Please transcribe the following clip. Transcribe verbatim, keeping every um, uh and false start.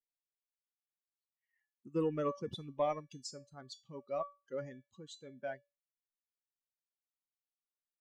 The little metal clips on the bottom can sometimes poke up. Go ahead and push them back